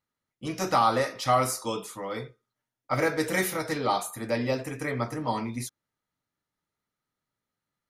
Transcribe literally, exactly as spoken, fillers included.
In totale, Charles Godefroy avrebbe tre fratellastri dagli altri tre matrimoni di suo